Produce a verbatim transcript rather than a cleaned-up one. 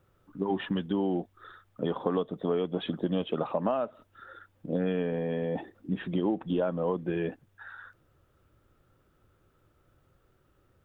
לא הושמדו היכולות הצבאיות והשלטוניות של החמאס, נפגעו פגיעה מאוד